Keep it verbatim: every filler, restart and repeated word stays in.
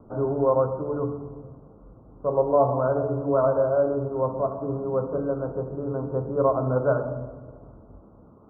عبده ورسوله صلى الله عليه وعلى آله وصحبه وسلم تسليما كثيرا. أما بعد،